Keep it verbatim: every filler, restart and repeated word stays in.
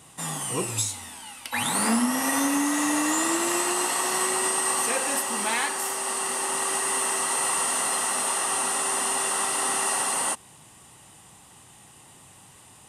Oops. Set this to max.